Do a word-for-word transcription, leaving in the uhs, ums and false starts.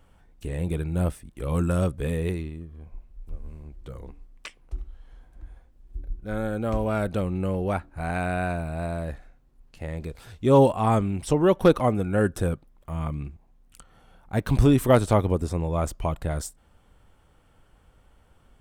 Can't get enough your love, babe. Don't. No, no, I don't know why I can't get. Yo, um, so real quick on the nerd tip, um, I completely forgot to talk about this on the last podcast.